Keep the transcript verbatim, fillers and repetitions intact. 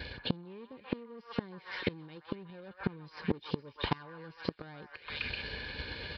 He knew that he was safe in making her a promise which he was powerless to break.